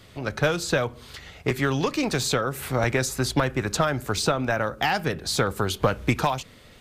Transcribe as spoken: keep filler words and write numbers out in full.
on the coast. So if you're looking to surf, I guess this might be the time for some that are avid surfers, but be cautious.